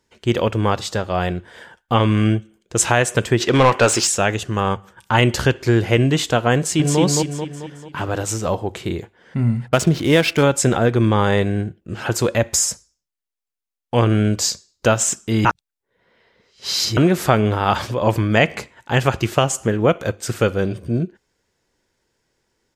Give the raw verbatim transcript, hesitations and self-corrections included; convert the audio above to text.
geht automatisch da rein. Ähm, das heißt natürlich immer noch, dass ich, sage ich mal, ein Drittel händisch da reinziehen muss, aber das ist auch okay. Hm. Was mich eher stört, sind allgemein halt so Apps. Und dass ich angefangen habe, auf dem Mac einfach die Fastmail Web App zu verwenden.